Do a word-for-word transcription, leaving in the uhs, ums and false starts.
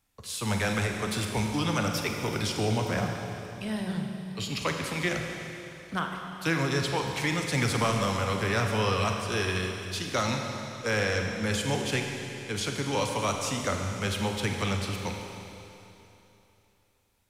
som man gerne vil have på et tidspunkt, uden at man har tænkt på, hvad det store måtte være. Ja, ja. Og sådan tror jeg ikke, det fungerer. Nej. Så jeg tror, at kvinder tænker så bare, at okay, jeg har fået ret øh, ti gange øh, med små ting, så kan du også få ret ti gange med små ting på et eller andet tidspunkt.